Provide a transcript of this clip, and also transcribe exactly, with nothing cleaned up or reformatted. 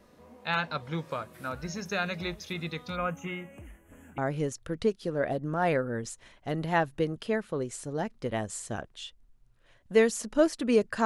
and a blue part. Now this is the Anaglyph three D technology. Are his particular admirers and have been carefully selected as such. There's supposed to be a